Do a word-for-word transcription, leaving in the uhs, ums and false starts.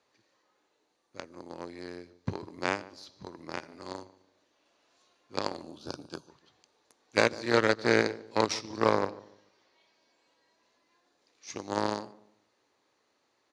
برنامه‌های پرمغز، پرمعنا و آموزنده بود. در زیارت عاشورا شما